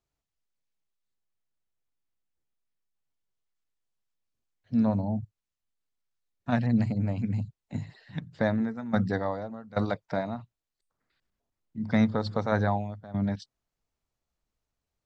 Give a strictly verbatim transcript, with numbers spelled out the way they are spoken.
No no. अरे नहीं नहीं नहीं, फेमिनिज्म मत जगाओ यार, मुझे डर लगता है ना, कहीं फंस फंसा जाऊं मैं फेमिनिस्ट।